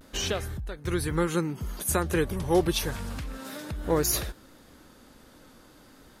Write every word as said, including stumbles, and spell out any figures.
Щас, так, друзі, ми вже в центрі Дрогобича. Ось.